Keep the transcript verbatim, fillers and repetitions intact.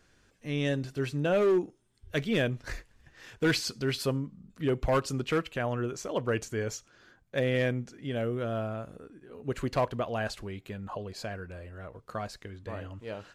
And there's no, again, there's there's some, you know, parts in the church calendar that celebrates this. And, you know, uh, which we talked about last week in Holy Saturday, right, where Christ goes down. Right, yeah.